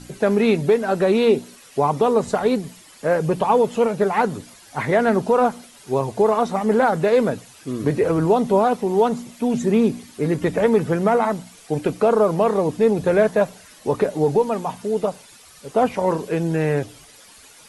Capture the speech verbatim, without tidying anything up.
التمرين بين اجاييه وعبد الله السعيد بتعوض سرعه العدل. احيانا الكره والكره اسرع من اللاعب دائما، الوان تو هات والوان تو ثري اللي بتتعمل في الملعب وبتتكرر مره واثنين وثلاثه وجمل محفوظه، تشعر ان